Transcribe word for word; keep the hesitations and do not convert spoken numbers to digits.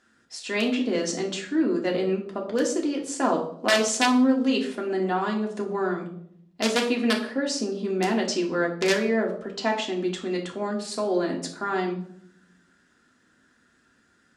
Strange it is, and true, that in publicity itself lies some relief from the gnawing of the worm, as if even a cursing humanity were a barrier of protection between the torn soul and its crime.